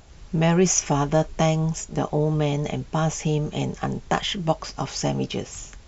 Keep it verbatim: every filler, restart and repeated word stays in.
Mary's father thanks the old man and passed him an untouched box of sandwiches